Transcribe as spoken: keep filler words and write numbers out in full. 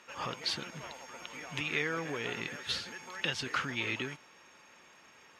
Hudson. The airwaves, as a creative